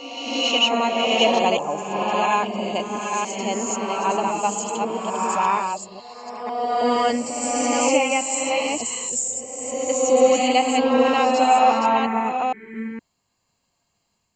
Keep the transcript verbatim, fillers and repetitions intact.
hier schon mal generell auf. Ja, kompletten Assistenzen, allem, was ich tue, dort saß. Und ja, jetzt es ist, ist so die letzten Monate. Ähm,